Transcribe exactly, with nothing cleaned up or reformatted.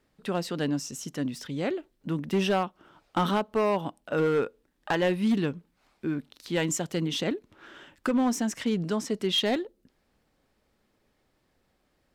Structuration d'un site industriel. Donc déjà, un rapport euh, à la ville euh, qui a une certaine échelle. Comment on s'inscrit dans cette échelle ?